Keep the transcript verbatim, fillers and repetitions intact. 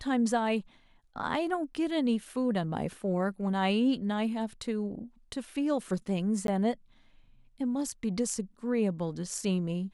sometimes I I don't get any food on my fork when I eat, and I have to to feel for things, and it it must be disagreeable to see me